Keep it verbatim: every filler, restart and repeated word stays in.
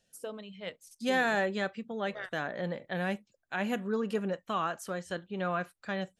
so many hits. Too. Yeah. Yeah. People liked yeah. that. And, and I, I had really given it thought. So I said, you know, I've kind of